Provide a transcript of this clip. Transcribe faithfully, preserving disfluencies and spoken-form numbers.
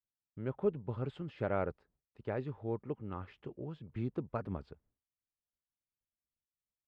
مےٚ کھوت بہرٕ سُند شرارت تکیاز ہوٹلُک ناشتہٕ اوس بی تہ بدمزٕ۔